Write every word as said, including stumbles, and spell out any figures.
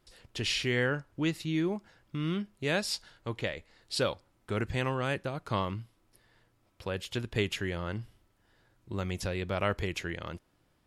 to share with you. Hmm? Yes? Okay. So, go to panel riot dot com, pledge to the Patreon. Let me tell you about our Patreon.